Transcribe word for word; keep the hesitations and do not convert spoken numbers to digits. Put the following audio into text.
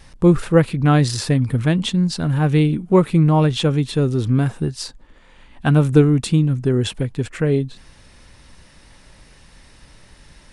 Both recognize the same conventions and have a working knowledge of each other's methods and of the routine of their respective trades.